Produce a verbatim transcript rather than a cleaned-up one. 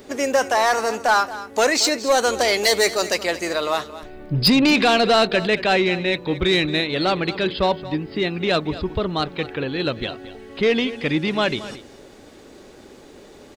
ದಿಂದ ತಯಾರಾದಂತ ಪರಿಶುದ್ಧವಾದಂತ ಎಣ್ಣೆ ಬೇಕು ಅಂತ ಕೇಳ್ತಿದ್ರಲ್ವಾ? ಜೀನಿಗಾಣದ ಕಡಲೆಕಾಯಿ ಎಣ್ಣೆ, ಕೊಬ್ಬರಿ ಎಣ್ಣೆ ಎಲ್ಲಾ ಮೆಡಿಕಲ್ ಶಾಪ್, ದಿನಸಿ ಅಂಗಡಿ ಹಾಗೂ ಸೂಪರ್ ಮಾರ್ಕೆಟ್ಗಳಲ್ಲಿ ಲಭ್ಯ. ಕೇಳಿ, ಖರೀದಿ ಮಾಡಿ.